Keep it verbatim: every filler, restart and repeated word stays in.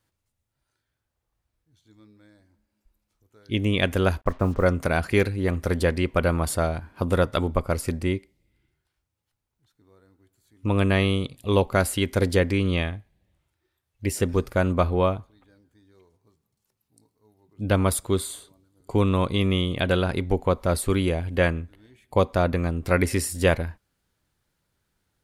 Ini adalah pertempuran terakhir yang terjadi pada masa Hadrat Abu Bakar Siddiq. Mengenai lokasi terjadinya, disebutkan bahwa Damaskus kuno ini adalah ibu kota Suriah dan kota dengan tradisi sejarah.